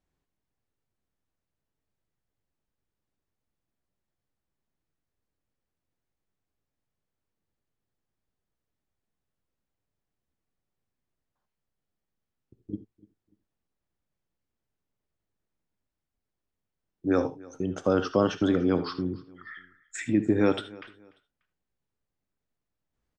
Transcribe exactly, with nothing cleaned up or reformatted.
Ja, auf jeden Fall. Spanische Musik habe ich auch schon viel gehört.